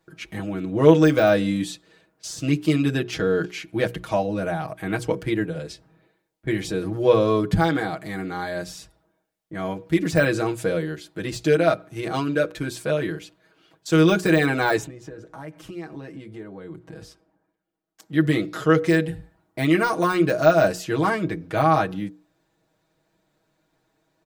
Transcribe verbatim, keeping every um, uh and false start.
And when worldly values sneak into the church, we have to call it out. And that's what Peter does. Peter says, whoa, time out, Ananias. You know, Peter's had his own failures, but he stood up. He owned up to his failures. So he looks at Ananias and he says, I can't let you get away with this. You're being crooked, and you're not lying to us. You're lying to God. You